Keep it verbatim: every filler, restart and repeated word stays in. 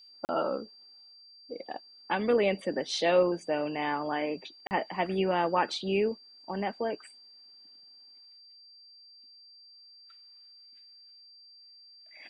Oh, yeah. I'm really into the shows though now. Like, ha have you uh, watched You on Netflix?